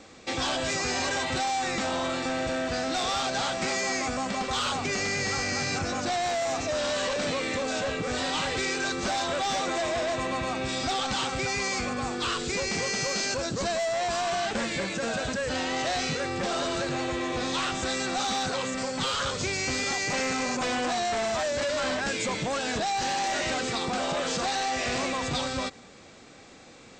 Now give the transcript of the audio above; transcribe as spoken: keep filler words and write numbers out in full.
Upon you.